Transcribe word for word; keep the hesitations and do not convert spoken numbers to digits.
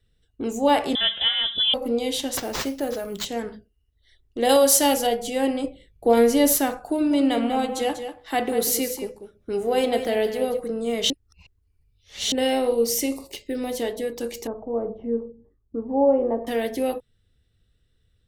Mvua inatarajiwa kunyesha saa sita za mchana. Leo saa za jioni kuanzia saa kumi na moja hadi usiku mvua inatarajiwa kunyesha. Leo usiku kipimo cha joto kitakuwa juu. Mvua inatarajiwa